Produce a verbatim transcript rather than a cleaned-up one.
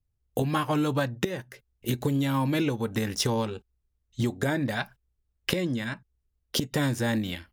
omako lobo adek i kunyango me lobo del col: Uganda, Kenya ki Tanzania.